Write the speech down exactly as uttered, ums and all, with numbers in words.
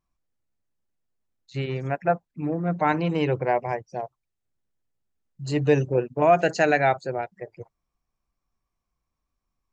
जी मतलब मुंह में पानी नहीं रुक रहा भाई साहब। जी बिल्कुल, बहुत अच्छा लगा आपसे बात करके।